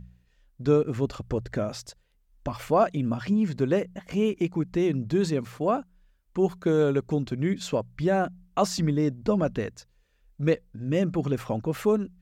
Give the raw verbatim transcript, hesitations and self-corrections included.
de votre podcast. Parfois, il m'arrive de les réécouter une deuxième fois pour que le contenu soit bien assimilé dans ma tête. Mais même pour les francophones,